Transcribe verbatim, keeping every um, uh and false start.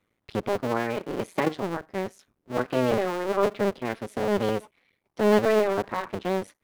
people who are essential workers working in our long-term care facilities, delivering our packages,